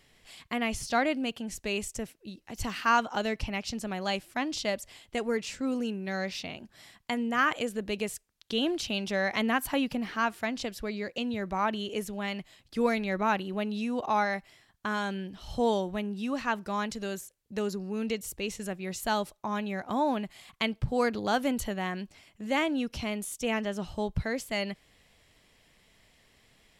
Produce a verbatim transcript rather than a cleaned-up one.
And I started making space to to have other connections in my life, friendships that were truly nourishing. And that is the biggest game changer. And that's how you can have friendships where you're in your body, is when you're in your body, when you are um, whole, when you have gone to those those wounded spaces of yourself on your own and poured love into them. Then you can stand as a whole person.